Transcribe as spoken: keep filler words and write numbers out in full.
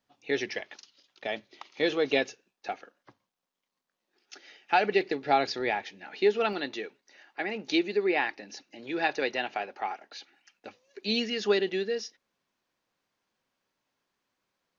here's your trick, okay? Here's where it gets tougher. How to predict the products of reaction. Now, here's what I'm going to do. I'm going to give you the reactants, and you have to identify the products. The easiest way to do this